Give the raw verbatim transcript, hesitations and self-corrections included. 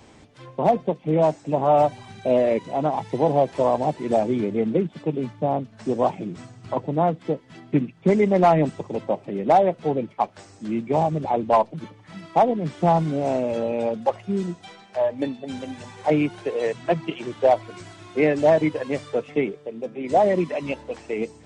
وهذه التضحيات لها آه أنا أعتبرها كرامات إلهية، لأن ليس كل إنسان يضحي. أكو ناس في الكلمة لا ينطق بالتضحية، لا يقول الحق، يجامل على الباطل. هذا الإنسان آه بخيل آه من من من حيث آه مبدئه الداخلي، لا يريد أن يخسر شيء. الذي لا يريد أن يخسر شيء